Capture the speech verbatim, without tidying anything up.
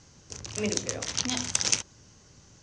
Midt upp då. Ja.